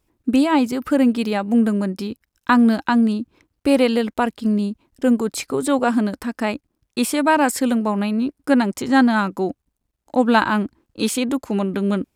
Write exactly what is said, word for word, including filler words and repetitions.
बे आइजो फोरोंगिरिआ बुंदोंमोन दि आंनो आंनि पेरेलेल पार्किंनि रोंग'थिखौ जौगाहोनो थाखाय एसे बारा सोलोंबावनायनि गोनांथि जानो हागौ, अब्ला आं एसे दुखु मोनदोंमोन।